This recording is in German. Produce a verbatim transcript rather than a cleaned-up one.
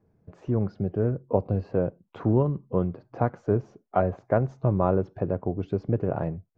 Erziehungsmittel ordnete Thurn und Taxis als ganz normales pädagogisches Mittel ein.